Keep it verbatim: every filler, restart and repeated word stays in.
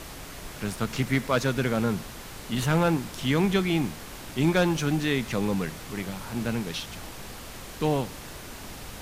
그래서 더 깊이 빠져들어가는 이상한 기형적인 인간 존재의 경험을 우리가 한다는 것이죠. 또